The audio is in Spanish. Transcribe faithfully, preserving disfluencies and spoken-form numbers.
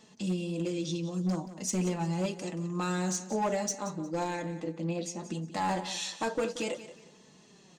eh, le dijimos no, se le van a dedicar más horas a jugar, a entretenerse, a pintar, a cualquier